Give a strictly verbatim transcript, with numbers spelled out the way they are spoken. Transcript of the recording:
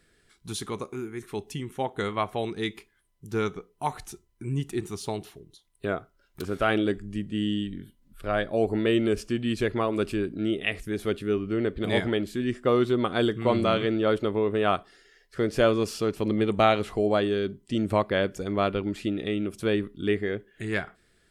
Dus ik had, weet ik veel, tien vakken waarvan ik er acht niet interessant vond. Ja, dus uiteindelijk die, die vrij algemene studie, zeg maar, omdat je niet echt wist wat je wilde doen, heb je een ja. algemene studie gekozen. Maar eigenlijk kwam mm. daarin juist naar voren van ja, het is gewoon hetzelfde als een soort van de middelbare school waar je tien vakken hebt en waar er misschien één of twee liggen. Ja.